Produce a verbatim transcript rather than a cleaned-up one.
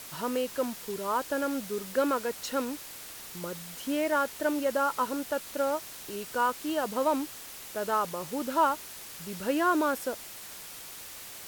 अहमेकं पुरातनं दुर्गम् अगच्छम्, मध्यरात्रं यदा अहं तत्र एकाकी अभवम् तदा बहुधा बिभयामास।